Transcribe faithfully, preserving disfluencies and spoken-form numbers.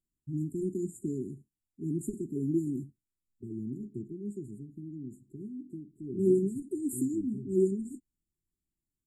Me encanta este, la música colombiana. ¿Vallenato? ¿Cómo es eso? ¿Es un género musical? ¿Qué, qué es? Vallenato, sí, vallenato.